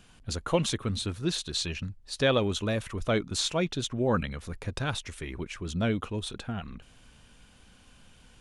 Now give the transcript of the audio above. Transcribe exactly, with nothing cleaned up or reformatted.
As a consequence of this decision, Stella was left without the slightest warning of the catastrophe which was now close at hand.